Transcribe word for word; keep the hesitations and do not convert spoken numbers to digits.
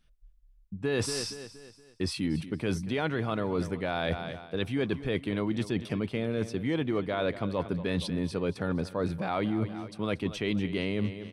This is huge because DeAndre Hunter was the guy that if you had to pick, you know, we just did Kimba candidates. If you had to do a guy that comes off the bench in the N C double A tournament as far as value, someone that could change a game,